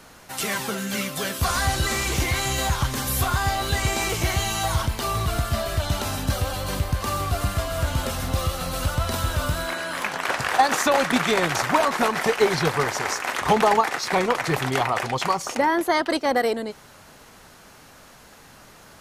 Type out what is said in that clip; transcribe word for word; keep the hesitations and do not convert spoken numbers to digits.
Can't believe we're finally here, finally here. And so it begins. Welcome to Asia Versus. こんばんは、司会のジェフ宮原と申します。Dan saya Prika dari Indonesia.